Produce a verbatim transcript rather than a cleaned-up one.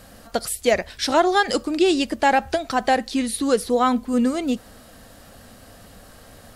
істер. Шығарылған үкімге екі тараптың қатар келісуі, соған көнуі